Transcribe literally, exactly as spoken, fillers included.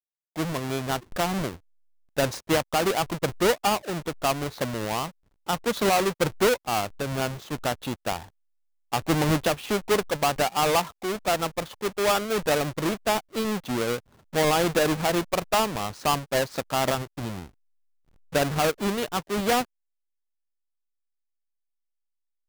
Aku mengingat kamu, dan setiap kali aku berdoa untuk kamu semua, aku selalu berdoa dengan sukacita. Aku mengucap syukur kepada Allahku karena persekutuanmu dalam berita Injil mulai dari hari pertama sampai sekarang ini. Dan hal ini aku yakin